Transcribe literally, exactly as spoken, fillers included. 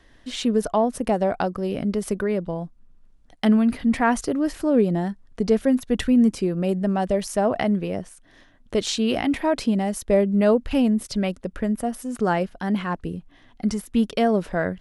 She was altogether ugly and disagreeable, and when contrasted with Florina, the difference between the two made the mother so envious that she and Troutina spared no pains to make the princess's life unhappy, and to speak ill of her